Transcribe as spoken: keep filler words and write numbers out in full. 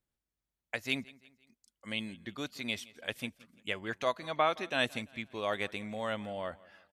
I think, I mean, the good thing is, I think, yeah, we're talking about it, and I think people are getting more and more